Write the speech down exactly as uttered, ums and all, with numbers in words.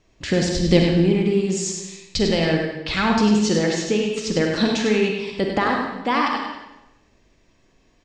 interest to their communities, to their counties, to their states, to their country, that that, that